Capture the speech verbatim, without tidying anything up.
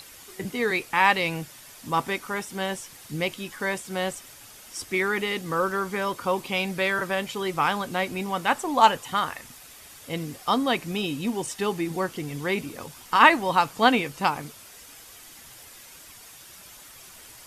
In theory, adding Muppet Christmas, Mickey Christmas, Spirited, Murderville, Cocaine Bear eventually, Violent Night, Mean One, that's a lot of time. And unlike me, you will still be working in radio. I will have plenty of time.